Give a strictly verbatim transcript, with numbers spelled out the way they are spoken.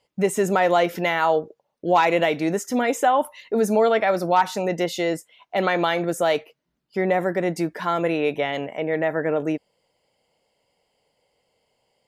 this is my life now. Why did I do this to myself? It was more like I was washing the dishes and my mind was like, you're never going to do comedy again and you're never going to leave.